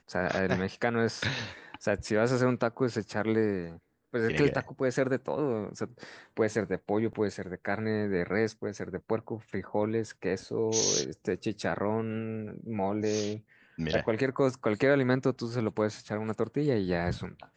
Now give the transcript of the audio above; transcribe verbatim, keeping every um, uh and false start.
O sea, el mexicano es, o sea, si vas a hacer un taco es echarle, pues es Tiene que el que... taco puede ser de todo, o sea, puede ser de pollo, puede ser de carne, de res, puede ser de puerco, frijoles, queso, este, chicharrón, mole, o sea, Mira, cualquier cosa, cualquier alimento tú se lo puedes echar a una tortilla y ya es un taco.